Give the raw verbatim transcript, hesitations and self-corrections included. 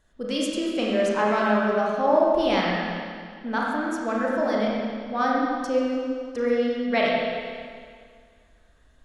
With these two fingers, I run over the whole piano. Nothing's wonderful in it. One, two, three, ready.